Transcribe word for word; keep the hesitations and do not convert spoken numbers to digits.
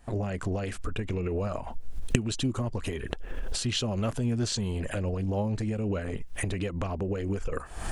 like life particularly well. It was too complicated. She saw nothing of the scene and only longed to get away and to get Bob away with her.